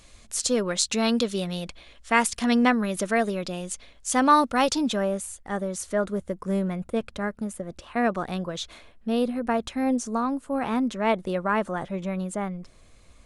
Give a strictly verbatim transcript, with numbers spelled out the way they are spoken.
too were strained of Viamede, fast-coming memories of earlier days, some all bright and joyous, others filled with the gloom and thick darkness of a terrible anguish, made her by turns long for and dread the arrival at her journey's end.